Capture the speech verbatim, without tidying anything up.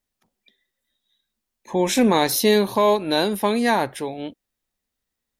普氏马先蒿南方亚种。